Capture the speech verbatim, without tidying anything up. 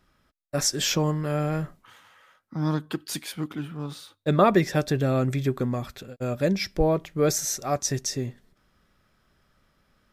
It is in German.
Das ist schon, äh... Ah, da gibt's nichts wirklich was. Mabix hatte da ein Video gemacht. Äh, Rennsport versus A C C.